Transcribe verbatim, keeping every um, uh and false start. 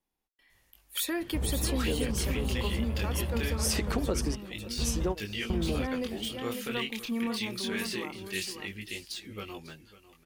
Wszelkie przedsięwzięcia pułkownika spełzały... Tenir unsere Matrosen dorf verlegt bzw. in dessen Evidenz übernommen.